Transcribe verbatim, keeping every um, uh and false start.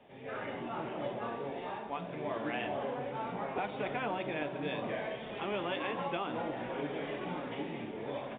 Want some more red. Actually, I kind of like it as it is. I'm gonna let it's done.